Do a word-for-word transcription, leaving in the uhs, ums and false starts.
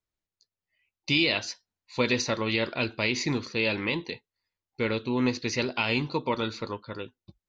Díaz fue desarrollar al país industrialmente, pero tuvo un especial ahínco por el ferrocarril.